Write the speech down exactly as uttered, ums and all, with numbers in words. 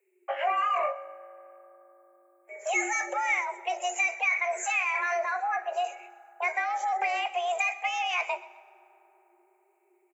Я забыл, в пятьдесят пятом серии вам должно, я должен передать приветы.